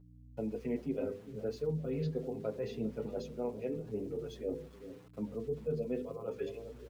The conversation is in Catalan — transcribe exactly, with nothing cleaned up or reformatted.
En definitiva, ha de ser un país que competeixi internacionalment en innovació, amb productes de més valor afegit.